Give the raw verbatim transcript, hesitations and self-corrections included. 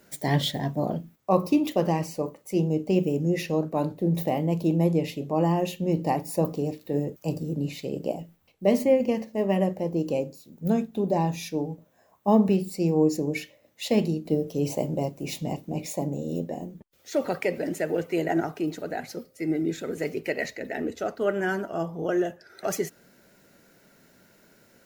társával. A Kincsvadászok című tévéműsorban tűnt fel neki Megyesi Balázs műtárgy szakértő egyénisége. Beszélgetve vele pedig egy nagy tudású, ambiciózus, segítőkész embert ismert meg személyében. Sokak kedvence volt télen a Kincsvadászok című műsor az egyik kereskedelmi csatornán, ahol azt hiszem,